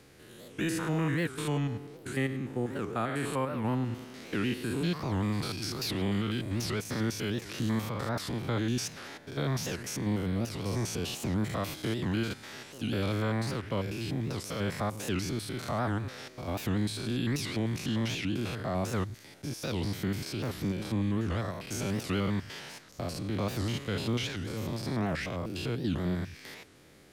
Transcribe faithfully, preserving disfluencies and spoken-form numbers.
Bis zum zehnten Punkt der Tagesordnung Organisation Lebenswissenschaft Klimaverraschen Paris am sechsten November zweitausendsechzehn verabschiedet. Die Erwärmungsarbeiten des Alpha-Celsius Fragen A fünf Lebensraum Klimaschwierigkeiten bis einundfünfzig auf netto null herabgesenkt werden. Also die Waffensprecher schwer aus marschallicher Ebene.